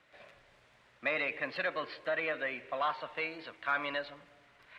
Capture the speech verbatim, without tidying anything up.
made a considerable study of the philosophies of communism,